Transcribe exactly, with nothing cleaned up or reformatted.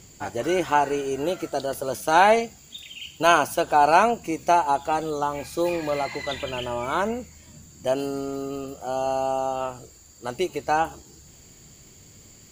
Nah, jadi hari ini kita sudah selesai. Nah, sekarang kita akan langsung melakukan penanaman dan uh, nanti kita